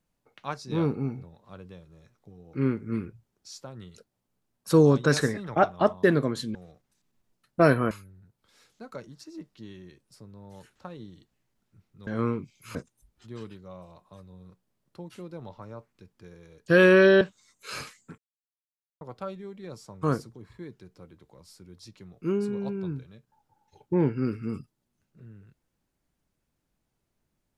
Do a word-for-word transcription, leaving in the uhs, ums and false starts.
アジアのあれだよね、うんうん、こう、うんうん、下にそう確かにあ合ってんのかもしれない。はいはい、うん、なんか一時期そのタイの料理が、うん、あの東京でも流行ってて、へえ。なんかタイ料理屋さんがすごい増えてたりとかする時期もすごいあったんだよね。うんうんうん。うん